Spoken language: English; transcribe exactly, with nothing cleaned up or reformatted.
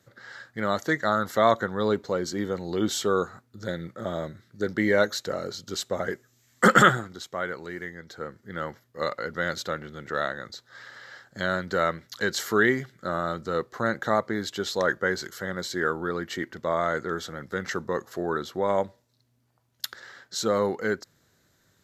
You know, I think Iron Falcon really plays even looser than um, than B X does, despite despite it leading into, you know, uh, Advanced Dungeons and Dragons. And um, it's free. Uh, the print copies, just like Basic Fantasy, are really cheap to buy. There's an adventure book for it as well. So it's